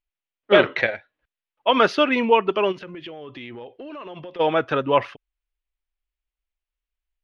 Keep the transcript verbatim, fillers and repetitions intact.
Perché? Ho messo Rimworld per un semplice motivo. Uno, non potevo mettere Dwarf